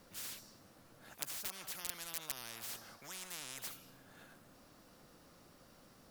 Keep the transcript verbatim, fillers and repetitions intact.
At some time in our lives, we need